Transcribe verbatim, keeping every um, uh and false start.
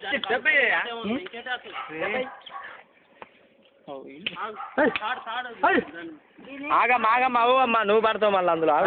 Tapi ya. Oh ini. Agam agam mau amma nu barto mallandlo.